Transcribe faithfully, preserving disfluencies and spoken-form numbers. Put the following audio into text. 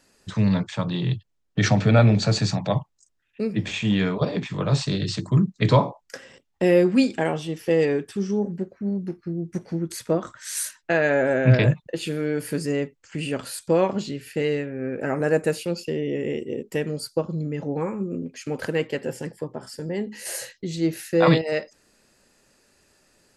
Tout le monde aime faire des, des championnats, donc ça, c'est sympa. Et Mm. puis, euh, ouais, et puis voilà, c'est, c'est cool. Et toi? Euh, oui, alors j'ai fait euh, toujours beaucoup, beaucoup, beaucoup de sport. Euh, Ok. je faisais plusieurs sports. J'ai fait. Euh, alors la natation, c'était mon sport numéro un. Donc, je m'entraînais quatre à cinq fois par semaine. J'ai Ah oui. fait